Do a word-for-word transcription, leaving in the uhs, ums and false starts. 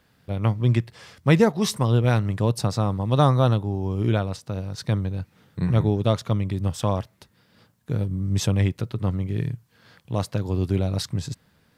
noh, mingid, ma ei tea, kust ma pean mingi otsa saama, ma tahan ka nagu üle lasta ja skämmida, mm-hmm. nagu tahaks ka mingi noh, saart, mis on ehitatud noh, mingi lastekodud üle laskmisest.